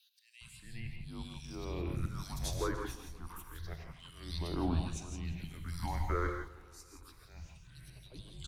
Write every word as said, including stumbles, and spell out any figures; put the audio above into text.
Any of the uh, life in my early twenties, I've been going back.